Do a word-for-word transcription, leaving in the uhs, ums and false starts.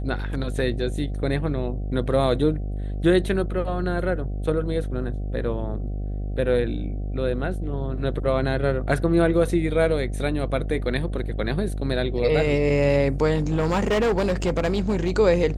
Nah, no sé, yo sí, conejo no, no he probado. Yo, yo de hecho no he probado nada raro, solo hormigas culonas, pero, pero el, lo demás no, no he probado nada raro. ¿Has comido algo así raro, extraño, aparte de conejo? Porque conejo es comer algo raro. Eh, pues lo más raro, bueno, es que para mí es muy rico, es el